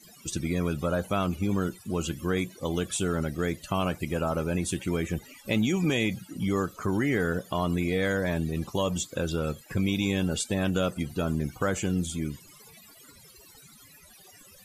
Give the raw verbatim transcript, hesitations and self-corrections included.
to begin with, but I found humor was a great elixir and a great tonic to get out of any situation. And you've made your career on the air and in clubs as a comedian, a stand-up. You've done impressions. You've